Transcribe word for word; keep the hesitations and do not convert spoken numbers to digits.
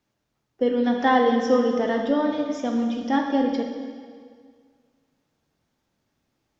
Per una tale insolita ragione siamo incitati a ricercare